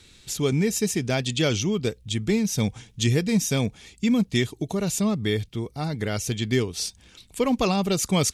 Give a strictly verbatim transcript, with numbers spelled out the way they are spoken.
sua necessidade de ajuda, de bênção, de redenção e manter o coração aberto à graça de Deus. Foram palavras com as